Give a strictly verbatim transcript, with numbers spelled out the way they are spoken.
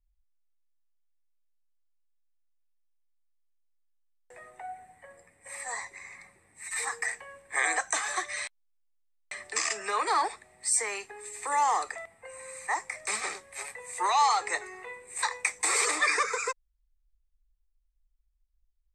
Fuck. No, no. Say frog. Fuck. Frog. Fuck.